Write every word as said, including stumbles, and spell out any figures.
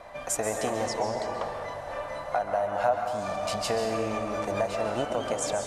seventeen years old, and I'm happy to join the National Youth Orchestra.